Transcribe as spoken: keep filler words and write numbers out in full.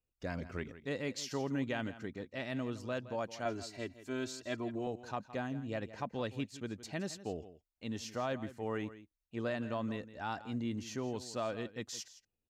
game of cricket. Extraordinary game of cricket. And it was led by Travis Head. First ever World Cup game. He had a couple of hits with a tennis ball in Australia before he, he landed on the uh, Indian shores. So it, ex